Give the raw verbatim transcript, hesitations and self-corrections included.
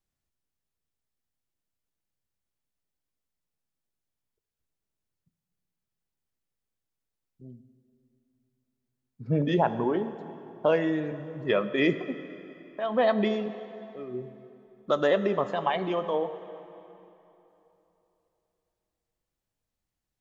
Ừ. Đi hẳn núi hơi hiểm tí. Thế không biết em đi, ừ, đợt đấy em đi bằng xe máy hay đi ô tô?